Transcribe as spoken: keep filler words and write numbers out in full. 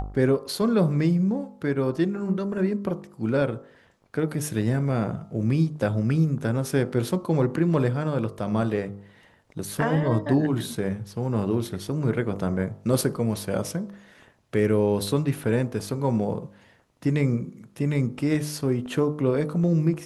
Pero son los mismos, pero tienen un nombre bien particular. Creo que se le llama humitas, humintas, no sé, pero son como el primo lejano de los tamales. Los- Son unos Ah, dulces, son unos dulces, son muy ricos también. No sé cómo se hacen, pero son diferentes, son como, tienen, tienen queso y choclo, es como un mix